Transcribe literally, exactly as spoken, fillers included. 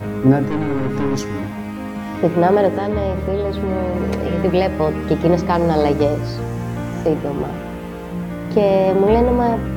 Να την ρωτήσουμε. Συχνά με ρωτάνε οι φίλες μου, γιατί βλέπω ότι και εκείνες κάνουν αλλαγές σύντομα. Και μου λένε, μα